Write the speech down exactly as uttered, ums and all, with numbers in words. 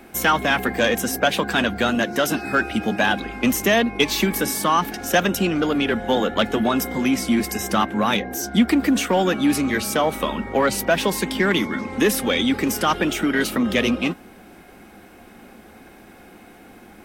South Africa, it's a special kind of gun that doesn't hurt people badly. Instead, it shoots a soft seventeen millimeter bullet like the ones police use to stop riots. You can control it using your cell phone or a special security room. This way, you can stop intruders from getting in.